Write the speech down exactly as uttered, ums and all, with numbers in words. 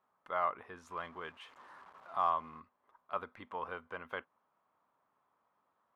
about his language. Um, other people have been affected.